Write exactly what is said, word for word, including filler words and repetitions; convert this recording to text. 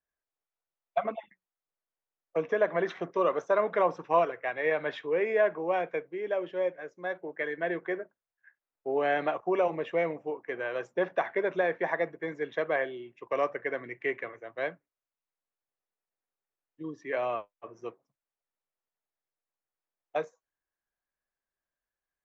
أما أنا قُلت لك ما ليش في الطُرق، بس أنا ممكن أوصفها لك، يعني هي مشوية جواها تتبيلة وشوية أسماك وكاليماري وكده، ومقفولة ومشوية من فوق كده، بس تفتح كده تلاقي في حاجات بتنزل شبه الشوكولاتة كده من الكيكة مثلًا، فاهم؟ juicy آه، بالضبط. بس.